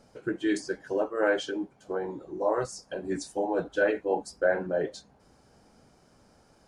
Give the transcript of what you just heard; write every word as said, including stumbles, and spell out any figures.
produced a collaboration between Loris and his former Jayhawks bandmate.